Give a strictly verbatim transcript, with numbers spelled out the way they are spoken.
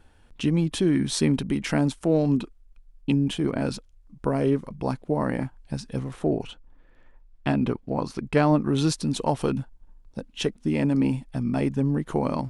Jimmy, too, seemed to be transformed into as brave a black warrior as ever fought, and it was the gallant resistance offered that checked the enemy and made them recoil.